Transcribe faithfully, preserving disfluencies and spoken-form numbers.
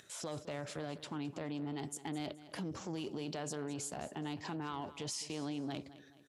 float there for like twenty, thirty minutes, and it completely does a reset. And I come out just feeling like